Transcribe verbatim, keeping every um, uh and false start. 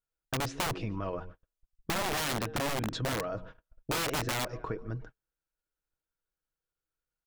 I was thinking, Moa, when we land at the moon tomorrow, where is our equipment?